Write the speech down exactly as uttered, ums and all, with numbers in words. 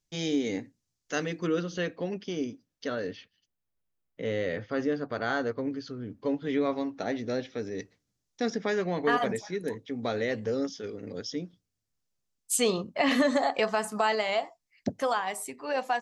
E tá meio curioso saber como que, que elas é, faziam essa parada, como que surgiu, como surgiu a vontade delas de fazer. Então, você faz alguma coisa Ah, parecida? Tipo balé, dança, um negócio assim? sim. Eu faço balé clássico, eu faço